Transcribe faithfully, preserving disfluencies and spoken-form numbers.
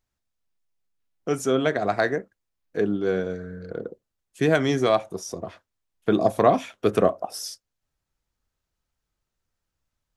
بس اقول لك على حاجه، ال- فيها ميزه واحده الصراحه، في الافراح بترقص.